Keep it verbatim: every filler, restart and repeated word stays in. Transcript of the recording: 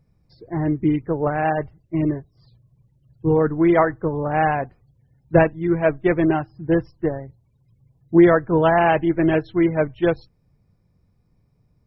and be glad in it. Lord, we are glad that you have given us this day. We are glad even as we have just